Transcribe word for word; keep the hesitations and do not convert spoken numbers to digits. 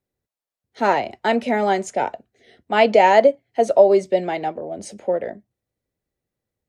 Hi, I'm Caroline Scott. My dad has always been my number one supporter.